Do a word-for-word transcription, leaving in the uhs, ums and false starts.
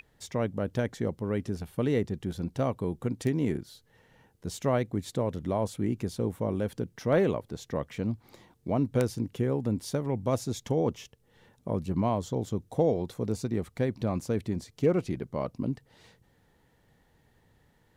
Strike by taxi operators affiliated to Santaco continues. The strike, which started last week, has so far left a trail of destruction. One person killed and several buses torched. Al-Jamas also called for the City of Cape Town Safety and Security Department